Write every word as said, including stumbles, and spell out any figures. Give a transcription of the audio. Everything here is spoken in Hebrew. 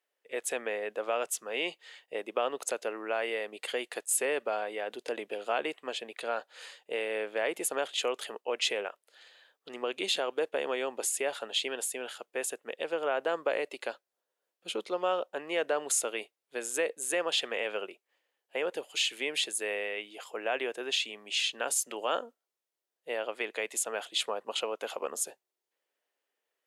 עצם דבר עצמאי. דיברנו קצת על אולי מקרי קצה ביהדות הליברלית, מה שנקרא, והייתי שמח לשאול אתכם עוד שאלה. אני מרגיש שהרבה פעמים היום בשיח אנשים מנסים לחפש את מעבר לאדם באתיקה. פשוט לומר, אני אדם מוסרי, וזה זה מה שמעבר לי. האם אתם חושבים שזה יכולה להיות איזושהי משנה סדורה? הרב וילק, הייתי שמח לשמוע את מחשבותיך בנושא.